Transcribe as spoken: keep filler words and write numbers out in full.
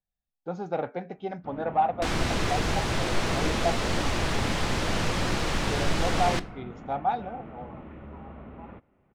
Entonces, de repente quieren poner bardas en las calzas, pero pues no les hacen, pero no saben que está mal, ¿no? O